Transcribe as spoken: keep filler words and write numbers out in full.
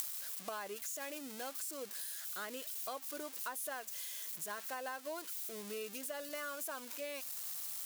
बारीकसाणी नकसूद आनी अप्रूप आसात, जाका लागून उमेदी जाल्लें हांव सामकें.